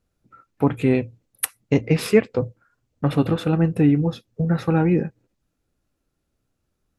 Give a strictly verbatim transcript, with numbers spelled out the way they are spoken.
Porque e- es cierto, nosotros solamente vivimos una sola vida.